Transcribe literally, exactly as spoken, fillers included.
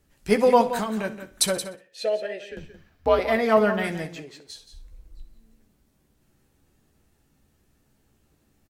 People don't come to, to salvation by any other name than Jesus.